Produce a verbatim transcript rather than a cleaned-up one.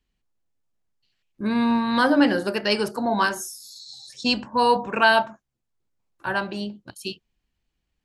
Mm, más o menos, lo que te digo es como más hip hop, rap, R and B, así.